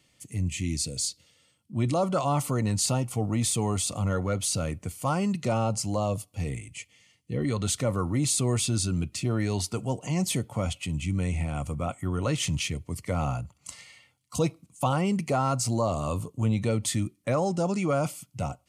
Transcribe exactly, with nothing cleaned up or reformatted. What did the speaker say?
in Jesus. We'd love to offer an insightful resource on our website, the Find God's Love page. There you'll discover resources and materials that will answer questions you may have about your relationship with God. Click Find God's Love when you go to l w f dot